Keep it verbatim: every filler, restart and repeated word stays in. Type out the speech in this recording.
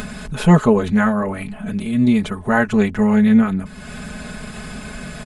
The circle was narrowing, and the Indians were gradually drawing in on them.